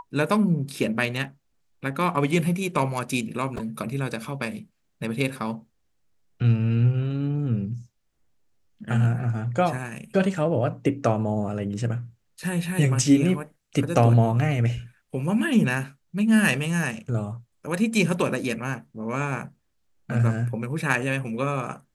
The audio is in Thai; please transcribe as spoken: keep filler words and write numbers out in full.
แล้วต้องเขียนใบเนี้ยแล้วก็เอาไปยื่นให้ที่ตมจีนอีกรอบหนึ่งก่อนที่เราจะเข้าไปในประเทศเขาอืมอ่าอ่าฮะอ่าฮะก็ใช่ก็ที่เขาบอกว่าติดต่อมออะไรอย่างงี้ใช่ปะใช่ใช่อย่างจีนนี่บางทีเขาติดต่อเขาจะตรวจมอง่ายไหมผมว่าไม่นะไม่ง่ายไม่ง่ายหรอแต่ว่าที่จีนเขาตรวจละเอียดมากแบบว่าเหมือนแบบอ่าฮะผมเป็นผู้ชายใช่ไหมผมก็